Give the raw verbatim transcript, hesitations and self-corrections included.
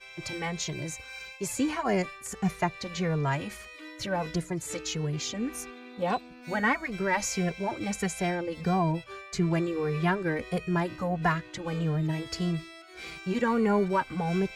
to mention is, you see how it's affected your life throughout different situations? Yep. When I regress you, it won't necessarily go to when you were younger. It might go back to when you were nineteen. You don't know what moment